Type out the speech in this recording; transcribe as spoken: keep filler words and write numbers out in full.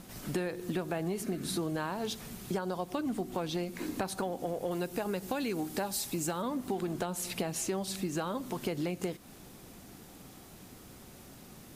de l'urbanisme et du zonage, il n'y en aura pas de nouveaux projets parce qu'on on, on ne permet pas les hauteurs suffisantes pour une densification suffisante pour qu'il y ait de l'intérêt.